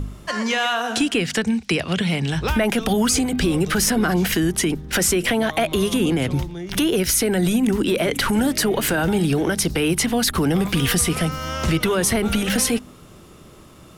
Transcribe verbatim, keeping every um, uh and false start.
Kig efter den der, hvor du handler. Man kan bruge sine penge på så mange fede ting. Forsikringer er ikke en af dem. G F sender lige nu i alt et hundrede og toogfyrre millioner tilbage til vores kunder med bilforsikring. Vil du også have en bilforsikring?